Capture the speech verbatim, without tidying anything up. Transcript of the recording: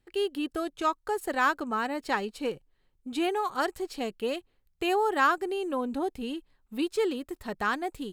ફોલ્કી ગીતો ચોક્કસ રાગમાં રચાય છે, જેનો અર્થ છે કે તેઓ રાગની નોંધોથી વિચલિત થતા નથી.